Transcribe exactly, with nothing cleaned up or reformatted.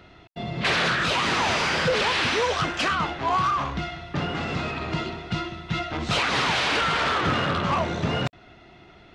我靠！